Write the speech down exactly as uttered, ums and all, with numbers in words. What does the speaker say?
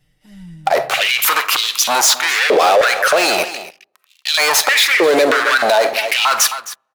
I played for the kids in the school while I cleaned. I especially remember one night God's